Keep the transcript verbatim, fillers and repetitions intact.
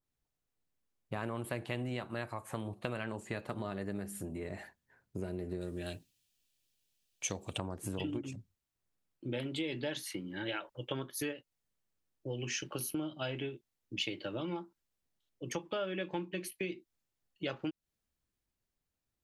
Yani onu sen kendin yapmaya kalksan muhtemelen o fiyata mal edemezsin diye zannediyorum yani. Çok otomatize olduğu için. Bence edersin ya. Ya otomatize oluşu kısmı ayrı bir şey tabii ama o çok daha öyle kompleks bir yapım